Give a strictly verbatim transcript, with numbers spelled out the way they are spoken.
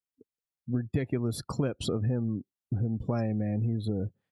ridiculous clips of him him playing, man. He's a